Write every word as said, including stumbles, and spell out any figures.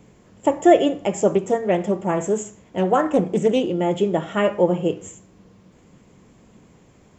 Factor in exorbitant rental prices and one can easily imagine the high overheads